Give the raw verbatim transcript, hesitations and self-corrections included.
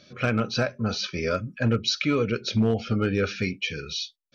the planet's atmosphere and obscured its more familiar features.